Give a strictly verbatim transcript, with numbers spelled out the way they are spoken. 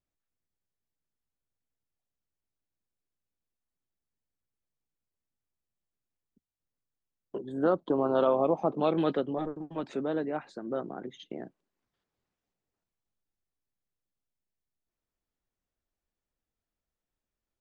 بالظبط، ما انا لو هروح اتمرمط اتمرمط في بلدي احسن بقى، معلش يعني.